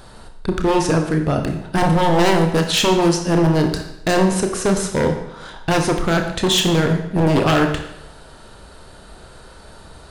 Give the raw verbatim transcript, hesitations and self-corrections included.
to praise everybody, and will know that she was eminent and successful as a practitioner in the art